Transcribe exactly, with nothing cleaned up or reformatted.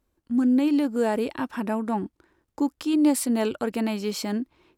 मोननै लोगोआरि आफादाव दं, कुकी नेशनेल अर्गेनाइजेशन,